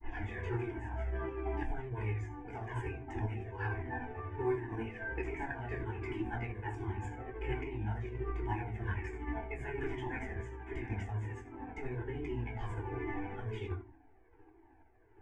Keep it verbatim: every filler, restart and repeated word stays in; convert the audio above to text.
If I'm sure to relieve myself, to find ways without Elsie to believe it will happen. More than belief, it takes our collective might to keep funding the best minds, connecting immunology to bioinformatics, exciting potential breakthroughs, predicting responses, doing what many deem impossible, unleashing